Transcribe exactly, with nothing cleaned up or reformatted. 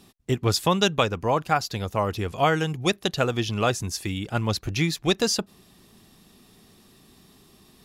It was funded by the Broadcasting Authority of Ireland with the television licence fee and was produced with the support